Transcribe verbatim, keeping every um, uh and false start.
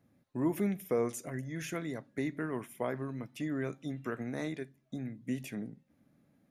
Roofing felts are usually a paper or fiber material impregnated in bitumen.